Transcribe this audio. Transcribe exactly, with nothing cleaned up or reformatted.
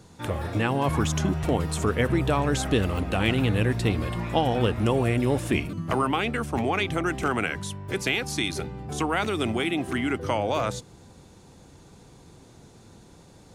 Card now offers two points for every dollar spent on dining and entertainment, all at no annual fee. A reminder from one eight hundred Terminix. It's ant season, so rather than waiting for you to call us,